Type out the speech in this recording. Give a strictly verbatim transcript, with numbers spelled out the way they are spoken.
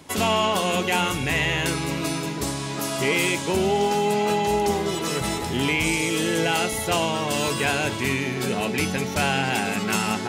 Svaga män, det går. Lilla Saga, du har blivit en stjärna.